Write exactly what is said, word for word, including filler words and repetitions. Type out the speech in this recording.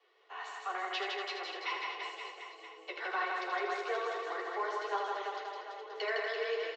On our journey to independence, it provides life skills and workforce development, therapeutic